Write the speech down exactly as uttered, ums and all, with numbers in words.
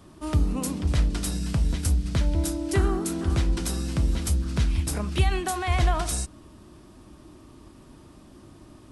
Tú, rompiéndome los